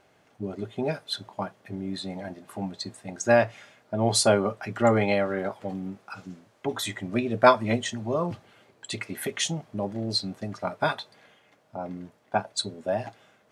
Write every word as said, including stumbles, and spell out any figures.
worth looking at. Some quite amusing and informative things there, and also a growing area on um, books you can read about the ancient world, particularly fiction, novels and things like that. Um, that's all there.